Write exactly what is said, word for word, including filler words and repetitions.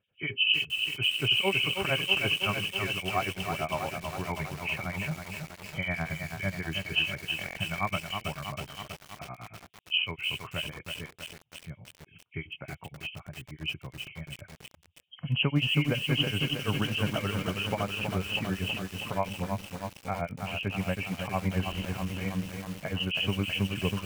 It's the social credit system is alive and well and growing in China, and then there's this like economic form of uh, social credit that, you know, dates back almost one hundred years ago in Canada. And so we see that this has arisen out of a response to a serious problem, uh, just as you mentioned, communism comes in as a solution to a